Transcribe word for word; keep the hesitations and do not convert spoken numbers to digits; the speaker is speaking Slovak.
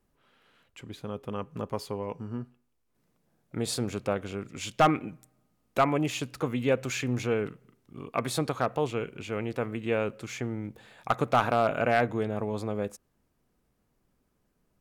čo by sa na to napasoval. Mhm. Myslím, že tak, že, že tam, tam oni všetko vidia, tuším, že aby som to chápal, že, že oni tam vidia, tuším, ako tá hra reaguje na rôzne veci.